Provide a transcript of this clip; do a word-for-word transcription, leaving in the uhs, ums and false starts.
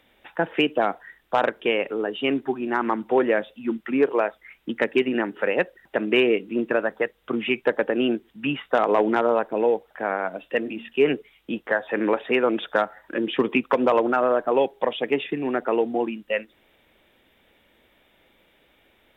està feta perquè la gent pugui anar amb ampolles i omplir-les i que quedin en fred. També dintre d'aquest projecte que tenim, vista l'onada de calor que estem visquent i que sembla ser doncs, que hem sortit com de l'onada de calor, però segueix fent una calor molt intensa.